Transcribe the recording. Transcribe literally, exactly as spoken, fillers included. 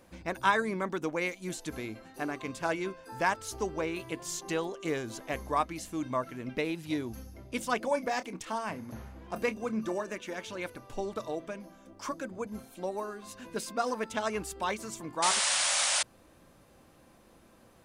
And I remember the way it used to be, and I can tell you, that's the way it still is at Groppy's Food Market in Bayview. It's like going back in time. A big wooden door that you actually have to pull to open, crooked wooden floors, the smell of Italian spices from Groppy.